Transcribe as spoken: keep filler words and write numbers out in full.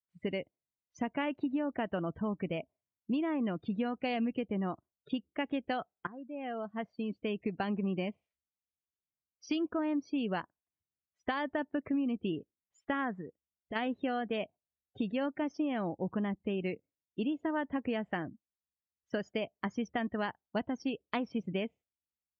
する社会起業家とのトークで未来の起業家へ向けてのきっかけとアイデアを発信していく番組です。進行 エムシー はスタートアップコミュニティスターズ代表で起業家支援を行っている入澤拓也さん、そしてアシスタントは私アイシスです。